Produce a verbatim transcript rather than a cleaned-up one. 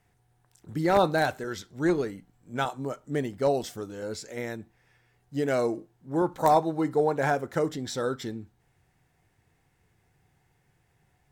beyond that, there's really not m- many goals for this. And, you know, we're probably going to have a coaching search, and